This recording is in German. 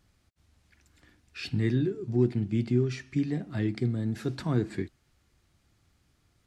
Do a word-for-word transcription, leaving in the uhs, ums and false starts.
Schnell wurden Videospiele allgemein verteufelt.